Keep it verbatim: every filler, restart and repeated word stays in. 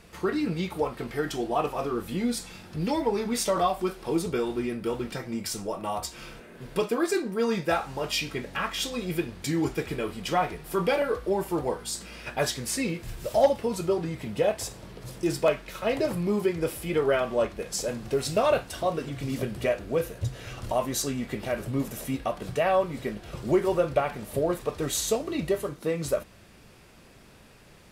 Pretty unique one compared to a lot of other reviews. Normally we start off with posability and building techniques and whatnot, but there isn't really that much you can actually even do with the Kanohi Dragon, for better or for worse. As you can see, all the posability you can get is by kind of moving the feet around like this, and there's not a ton that you can even get with it. Obviously, you can kind of move the feet up and down, you can wiggle them back and forth, but there's so many different things that